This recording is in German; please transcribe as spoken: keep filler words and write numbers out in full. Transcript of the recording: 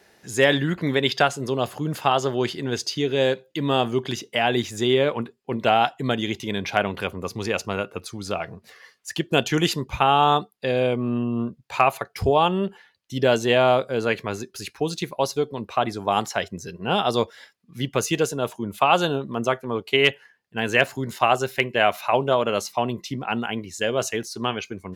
sehr lügen, wenn ich das in so einer frühen Phase, wo ich investiere, immer wirklich ehrlich sehe und, und da immer die richtigen Entscheidungen treffen. Das muss ich erstmal dazu sagen. Es gibt natürlich ein paar, ähm, paar Faktoren, die da sehr, äh, sag ich mal, sich positiv auswirken und ein paar, die so Warnzeichen sind. Ne? Also wie passiert das in der frühen Phase? Man sagt immer, okay, in einer sehr frühen Phase fängt der Founder oder das Founding-Team an, eigentlich selber Sales zu machen. Wir sprechen von